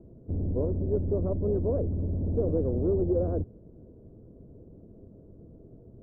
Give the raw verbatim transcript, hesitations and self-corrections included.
Why don't you just go hop on your bike? Sounds like a really good idea.